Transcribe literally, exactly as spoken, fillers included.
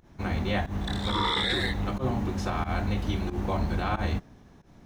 ไหนเนี่ยมาดูแล้วก็ลองปรึกษาในทีมดูก่อนก็ได้